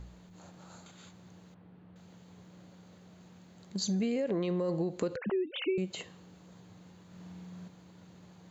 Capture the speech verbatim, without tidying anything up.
сбер не могу подключить